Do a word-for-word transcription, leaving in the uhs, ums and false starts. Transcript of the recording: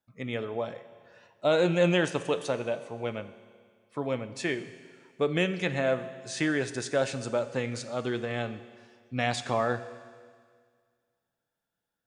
any other way. Uh, and then there's the flip side of that for women, for women too. But men can have serious discussions about things other than NASCAR